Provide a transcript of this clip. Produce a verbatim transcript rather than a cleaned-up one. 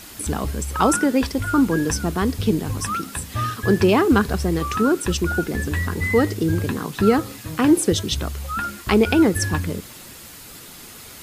Laufes, ausgerichtet vom Bundesverband Kinderhospiz. Und der macht auf seiner Tour zwischen Koblenz und Frankfurt, eben genau hier, einen Zwischenstopp. Eine Engelsfackel